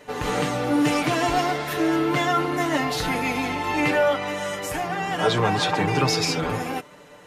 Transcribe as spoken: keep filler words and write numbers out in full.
아주 많이 저도 힘들었었어요.